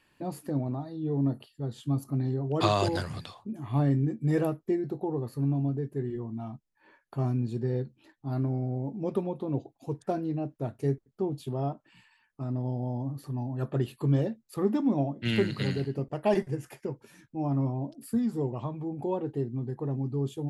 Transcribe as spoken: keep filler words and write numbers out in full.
ナス点はないような気がしますかね。いや割ああ、なと、るほど。はい、ね狙っているところがそのまま出てるような感じで、あの、もともとの発端になった血糖値は、あの、その、やっぱり低め、それでもうん、う人に比べん。ると高いですけど、もうあの、膵臓が半分壊れているので、これはもうどうしよう